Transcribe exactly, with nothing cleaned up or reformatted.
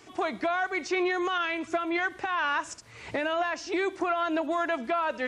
Put garbage in your mind from your past, and unless you put on the Word of God, there's